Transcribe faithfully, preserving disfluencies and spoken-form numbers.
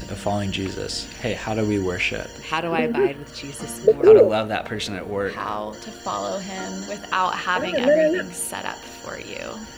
of following Jesus. Hey, how do we worship? How do I abide with Jesus more? How to love that person at work. How to follow him without having everything set up for you.